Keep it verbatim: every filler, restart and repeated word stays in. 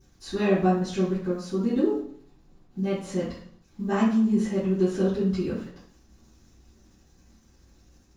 Swear by Mister Wicker, so they do, Ned said, wagging his head with the certainty of it.